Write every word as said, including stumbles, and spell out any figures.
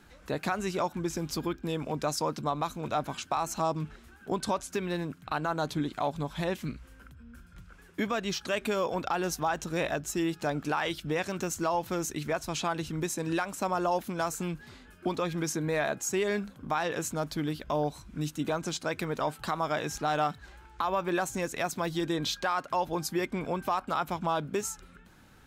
Der kann sich auch ein bisschen zurücknehmen und das sollte man machen und einfach Spaß haben und trotzdem den anderen natürlich auch noch helfen. Über die Strecke und alles weitere erzähle ich dann gleich während des Laufes. Ich werde es wahrscheinlich ein bisschen langsamer laufen lassen und euch ein bisschen mehr erzählen, weil es natürlich auch nicht die ganze Strecke mit auf Kamera ist leider. Aber wir lassen jetzt erstmal hier den Start auf uns wirken und warten einfach mal, bis